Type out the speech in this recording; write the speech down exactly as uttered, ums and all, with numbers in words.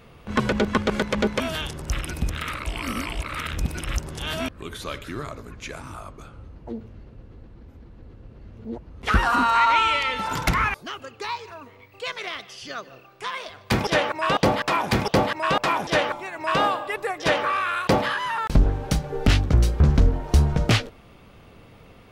Looks like you're out of a job. Ah! Another gator! Give me that shovel! Come here! Get him on! Get him on! Get him on! Get that gator!